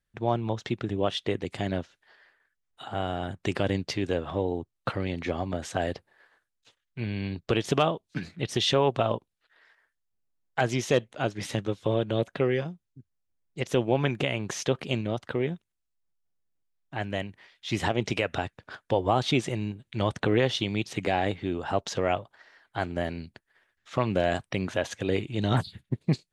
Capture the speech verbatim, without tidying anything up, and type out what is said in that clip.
one, most people who watched it, they kind of uh they got into the whole Korean drama side. Mm, but it's about it's a show about, as you said, as we said before, North Korea. It's a woman getting stuck in North Korea, and then she's having to get back. But while she's in North Korea, she meets a guy who helps her out, and then from there things escalate, you know.